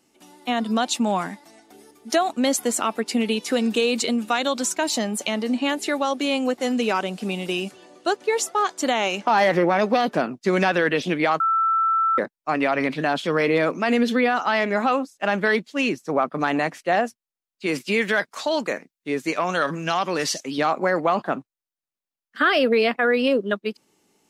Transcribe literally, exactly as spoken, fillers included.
and much more. Don't miss this opportunity to engage in vital discussions and enhance your well-being within the yachting community. Book your spot today. Hi, everyone, and welcome to another edition of Yacht here on Yachting International Radio. My name is Ria. I am your host, and I'm very pleased to welcome my next guest. She is Deirdre Colgan. She is the owner of Nautilus Yachtwear. Welcome. Hi, Ria. How are you? Lovely.